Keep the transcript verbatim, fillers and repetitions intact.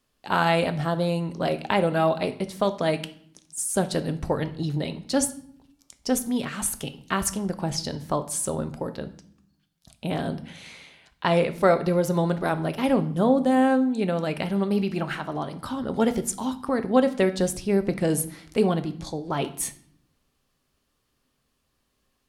I am having like, I don't know, I, it felt like such an important evening. Just, just me asking, asking the question felt so important. And I, for, there was a moment where I'm like, I don't know them, you know, like, I don't know, maybe we don't have a lot in common. What if it's awkward? What if they're just here because they want to be polite?